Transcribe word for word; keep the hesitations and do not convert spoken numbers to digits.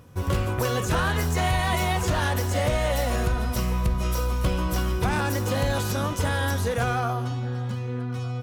Well, it's hard to tell, it's hard to tell. Hard to tell sometimes at all.